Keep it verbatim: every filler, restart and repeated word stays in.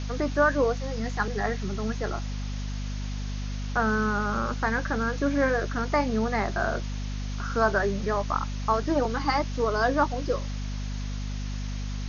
被遮住，我现在已经想不起来是什么东西了。嗯，反正可能就是可能带牛奶的喝的饮料吧。哦，对，我们还煮了热红酒。